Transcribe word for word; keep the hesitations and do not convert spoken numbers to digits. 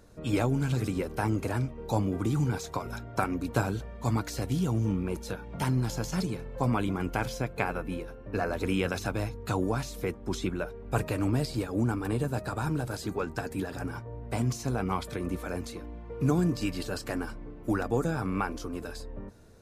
Hi ha una alegria tan gran com obrir una escola, tan vital com accedir a un metge, tan necessària com alimentar-se cada dia. L'alegria de saber que ho has fet possible, perquè només hi ha una manera d'acabar amb la desigualtat i la gana. Pensa la nostra indiferència. No en giris l'esquena. Col·labora amb Mans Unides.